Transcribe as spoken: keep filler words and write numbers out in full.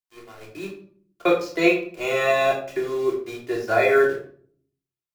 my heat, cooked steak and to the desired